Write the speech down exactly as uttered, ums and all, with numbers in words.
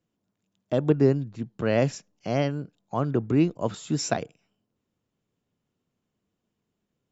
abandoned, depressed and on the brink of suicide